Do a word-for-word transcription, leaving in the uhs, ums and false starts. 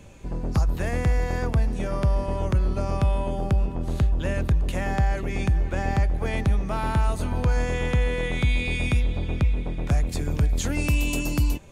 Are there when you're alone? Let them carry you back when you're miles away. Back to a dream.